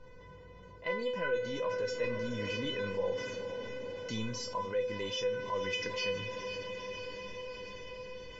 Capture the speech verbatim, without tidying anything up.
Any parody of the standee usually involve themes of regulation or restriction.